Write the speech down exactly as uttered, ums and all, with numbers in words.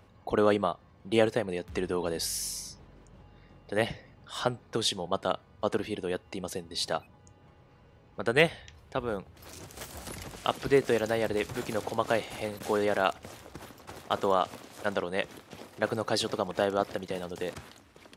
これは今、リアルタイムでやってる動画です。でね、半年もまたバトルフィールドやっていませんでした。またね、多分、アップデートやらないやらで武器の細かい変更やら、あとは、なんだろうね、楽の解消とかもだいぶあったみたいなので、